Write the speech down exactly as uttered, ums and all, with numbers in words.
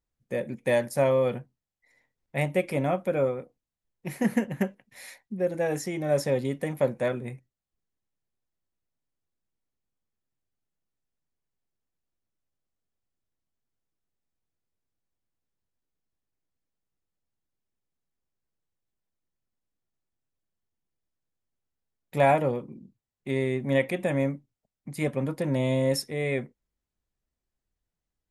te, te da el sabor. Hay gente que no, pero... ¿Verdad? Sí, no, la cebollita infaltable. Claro, eh, mira que también, si de pronto tenés, eh,